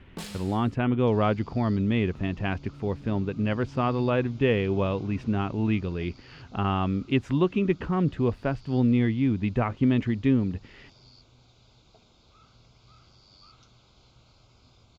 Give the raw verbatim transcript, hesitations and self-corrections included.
But a long time ago, Roger Corman made a Fantastic Four film that never saw the light of day, well, at least not legally. Um, it's looking to come to a festival near you, the documentary Doomed.